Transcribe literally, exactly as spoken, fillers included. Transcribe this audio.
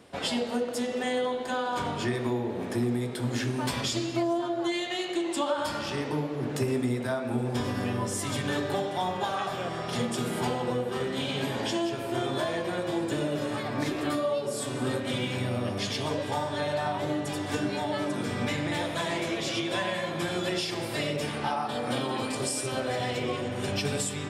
J'ai beau t'aimer encore, j'ai beau t'aimer toujours, j'ai beau n'aimer que toi, j'ai beau t'aimer d'amour. Si tu ne comprends pas qu'il te faut revenir, je, je ferai de nous deux mes beaux souvenirs. Je reprendrai la route, le monde, mes merveilles. J'irai me réchauffer à un autre soleil. Je ne suis